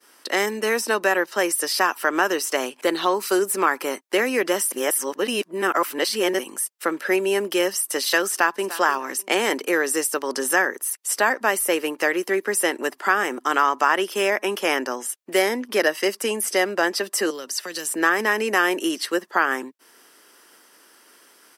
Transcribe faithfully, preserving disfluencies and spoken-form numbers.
And there's no better place to shop for Mother's Day than Whole Foods Market. They're your destination from premium gifts to show-stopping flowers and irresistible desserts. Start by saving thirty-three percent with Prime on all body care and candles. Then get a fifteen-stem bunch of tulips for just nine ninety-nine each with Prime.